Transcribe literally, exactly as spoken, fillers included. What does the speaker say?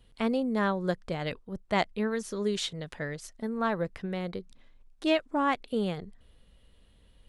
Annie now looked at it with that irresolution of hers, and Lyra commanded, "Get right in."